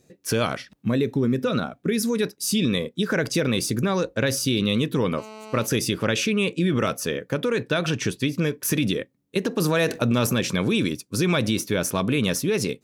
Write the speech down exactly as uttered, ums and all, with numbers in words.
си эйч. Молекулы метана производят сильные и характерные сигналы рассеяния нейтронов в процессе их вращения и вибрации, которые также чувствительны к среде. Это позволяет однозначно выявить взаимодействие ослабления связи